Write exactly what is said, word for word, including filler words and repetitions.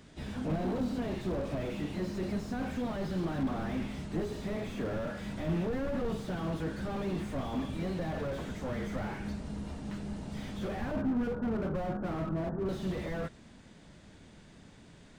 When I listen to a patient, it's to conceptualize in my mind this picture and where those sounds are coming from in that respiratory tract. So as you listen to the breath sounds, and as you listen to air,